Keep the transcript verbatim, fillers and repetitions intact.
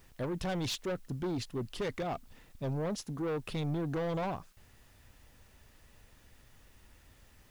Every time he struck, the beast would kick up, and once the girl came near going off.